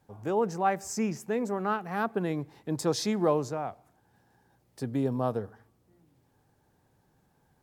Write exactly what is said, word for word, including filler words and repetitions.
Village life ceased. Things were not happening until she rose up to be a mother.